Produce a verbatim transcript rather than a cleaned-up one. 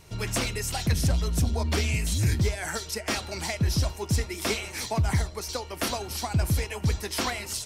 It's like a shuttle to a Benz. Yeah, I heard your album, had to shuffle to the end. All I heard was stolen flows, trying to fit it with the trends.